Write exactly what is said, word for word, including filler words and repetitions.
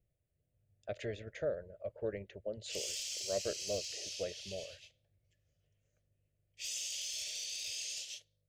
After his return, according to one source, Robert loved his wife more.